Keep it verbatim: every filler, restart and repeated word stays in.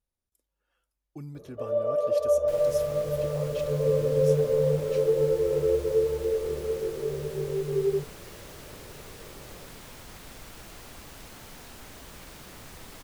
Unmittelbar nördlich des Ortes verläuft die Bahnstrecke Hildesheim-Braunschweig.